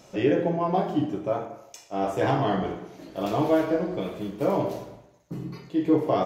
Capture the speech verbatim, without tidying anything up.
A madeira é como uma Makita, tá? A serra mármore. Ela não vai até no canto. Então, o que que eu faço?